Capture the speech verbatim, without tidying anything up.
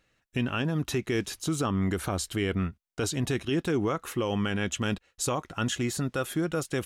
in einem Ticket zusammengefasst werden. Das integrierte Workflow-Management sorgt anschließend dafür, dass der